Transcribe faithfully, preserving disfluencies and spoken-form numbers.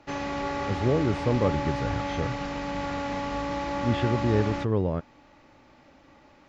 As long as somebody gives a half shot, we should be able to rely